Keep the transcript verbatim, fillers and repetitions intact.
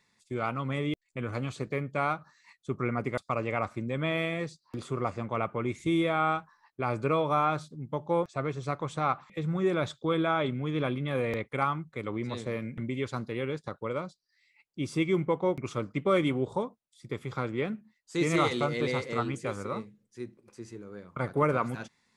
ciudadano medio en los años setenta, sus problemáticas para llegar a fin de mes, su relación con la policía, las drogas, un poco, ¿sabes? Esa cosa es muy de la escuela y muy de la línea de Cramp, que lo vimos sí. en, en vídeos anteriores, ¿te acuerdas? Y sigue un poco, incluso el tipo de dibujo, si te fijas bien, sí, tiene sí, bastante el, el, esas tramitas, el, sí, ¿verdad? Sí, sí, sí, lo veo. Recuerda mucho.